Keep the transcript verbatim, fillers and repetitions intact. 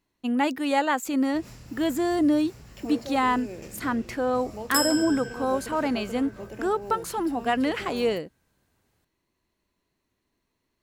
मेंनाय गैयालासेनो गोजोनै बिगियान, सानथौ आरो मुलुगखौ सावरायनायजों गोबां सम हगारनो हायो।